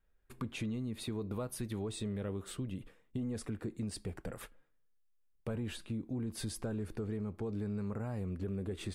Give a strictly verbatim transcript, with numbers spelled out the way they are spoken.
В подчинении всего двадцать восемь мировых судей и несколько инспекторов. Парижские улицы стали в то время подлинным раем для многочисленных